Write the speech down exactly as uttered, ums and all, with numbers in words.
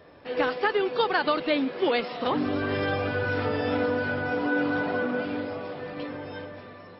¿Casa de un cobrador de impuestos?